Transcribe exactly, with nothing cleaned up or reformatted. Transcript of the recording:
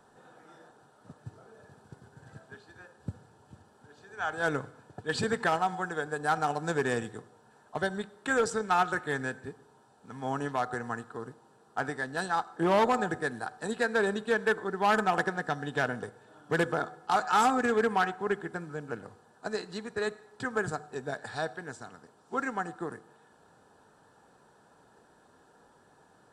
റഷീദിന് അറിയാലോ, റഷീദ് കാണാൻ വേണ്ടി വരുന്നത് ഞാൻ നടന്നു വരികയായിരിക്കും. അപ്പം മിക്ക ദിവസവും നാലരക്ക് എഴുന്നേറ്റ് മോർണിംഗ് വാക്ക് ഒരു മണിക്കൂർ അത് കഴിഞ്ഞാൽ ഞാൻ യോഗം ഒന്നും എടുക്കില്ല. എനിക്ക് എന്താ, എനിക്ക് എൻ്റെ ഒരുപാട് നടക്കുന്ന കമ്പനിക്കാരുണ്ട് ഇവിടെ. ഇപ്പം ആ ഒരു ഒരു മണിക്കൂർ കിട്ടുന്നതുണ്ടല്ലോ, അത് ജീവിതത്തിലെ ഏറ്റവും വലിയ ഹാപ്പിനെസ് ആണത്. ഒരു മണിക്കൂർ